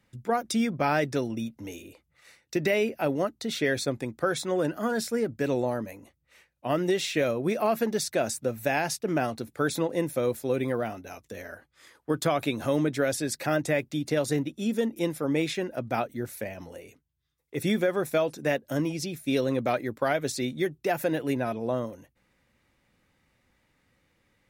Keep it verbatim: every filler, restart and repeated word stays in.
Brought to you by Delete Me. Today, I want to share something personal and honestly a bit alarming. On this show, we often discuss the vast amount of personal info floating around out there. We're talking home addresses, contact details, and even information about your family. If you've ever felt that uneasy feeling about your privacy, you're definitely not alone.